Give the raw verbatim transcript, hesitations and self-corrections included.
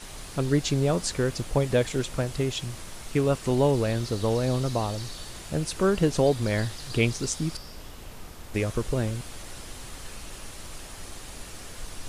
On reaching the outskirts of Poindexter's plantation, he left the lowlands of the Leona bottom, and spurred his old mare against the steep of the upper plain.